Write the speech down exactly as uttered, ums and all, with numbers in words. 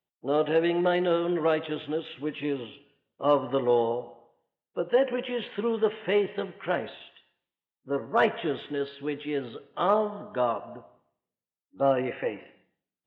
not having mine own righteousness, which is of the law, but that which is through the faith of Christ, the righteousness which is of God by faith.